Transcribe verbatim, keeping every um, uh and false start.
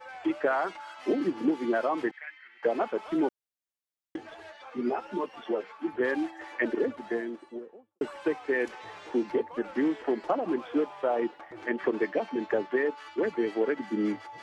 speaker who is moving around the country with another team of enough notice was given, and residents were also expected to get the bills from Parliament's website and from the government gazette, where they've already been